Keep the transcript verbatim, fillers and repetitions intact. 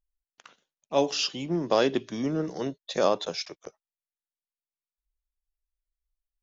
Auch schrieben beide Bühnen- und Theaterstücke.